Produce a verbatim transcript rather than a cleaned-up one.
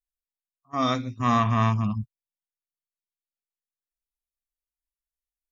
हाँ हाँ हाँ हाँ।